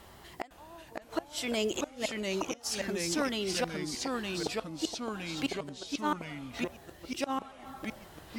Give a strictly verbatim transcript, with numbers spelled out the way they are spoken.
And questioning questioning is concerning concerning concerning concerning John